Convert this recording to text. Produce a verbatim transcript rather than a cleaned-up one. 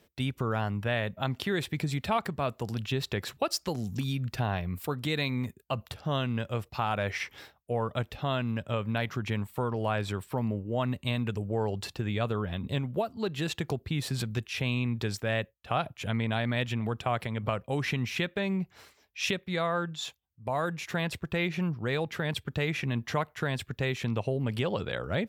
deeper on that. I'm curious because you talk about the logistics. What's the lead time for getting a ton of potash or a ton of nitrogen fertilizer from one end of the world to the other end? And what logistical pieces of the chain does that touch? I mean, I imagine we're talking about ocean shipping, shipyards, barge transportation, rail transportation, and truck transportation, the whole Magilla there, right?